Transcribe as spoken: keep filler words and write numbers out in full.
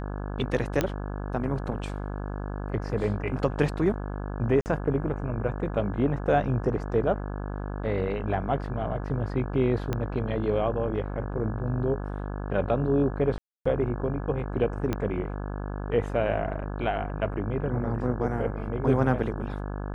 Interstellar, también me gustó mucho. Excelente. ¿Un top tres tuyo? De esas películas que nombraste también está Interstellar. Eh, la máxima, máxima sí que es una que me ha llevado a viajar por el mundo tratando de buscar esos lugares icónicos, es Piratas del Caribe. Esa, la, la primera. Una muy buena, muy buena película.